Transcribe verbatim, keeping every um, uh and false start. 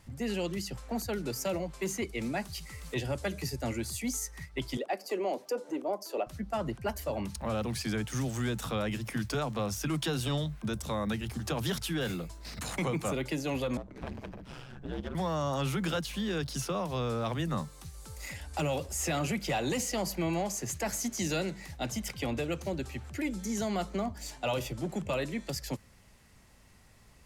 dès aujourd'hui sur console de salon, P C et Mac. Et je rappelle que c'est un jeu suisse et qu'il est actuellement en top des ventes sur la plupart des plateformes. Voilà, donc si vous avez toujours voulu être agriculteur, bah, c'est l'occasion d'être un agriculteur virtuel. Pourquoi pas. C'est l'occasion jamais. Il y a également un, un jeu gratuit qui sort, euh, Armin. Alors, c'est un jeu qui a l'essai en ce moment, c'est Star Citizen, un titre qui est en développement depuis plus de dix ans maintenant. Alors, il fait beaucoup parler de lui parce que son